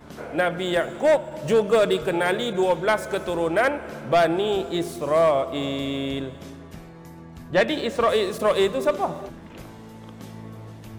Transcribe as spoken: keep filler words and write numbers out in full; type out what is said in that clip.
Nabi Yakub juga dikenali dua belas keturunan Bani Israel. Jadi Israel Israel itu siapa?